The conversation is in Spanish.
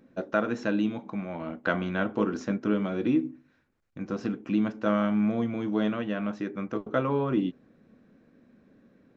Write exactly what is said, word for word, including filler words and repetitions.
la tarde salimos como a caminar por el centro de Madrid, entonces el clima estaba muy, muy bueno, ya no hacía tanto calor y